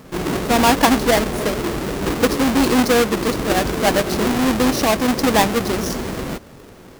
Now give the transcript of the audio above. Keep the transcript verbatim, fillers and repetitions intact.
from our country, I would say, which will be Indo-British production. It will be shot in two languages.